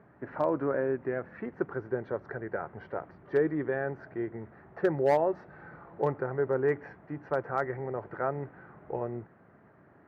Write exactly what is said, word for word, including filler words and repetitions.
T V-Duell der Vizepräsidentschaftskandidaten statt. J D Vance gegen Tim Walz. Und da haben wir überlegt, die zwei Tage hängen wir noch dran. Und